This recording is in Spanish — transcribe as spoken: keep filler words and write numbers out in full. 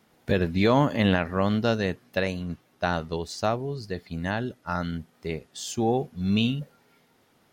Perdió en la ronda de treintadosavos de final ante Suo Mi